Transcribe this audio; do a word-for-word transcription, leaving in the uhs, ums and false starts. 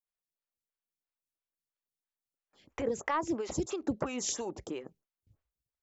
ты рассказываешь очень тупые шутки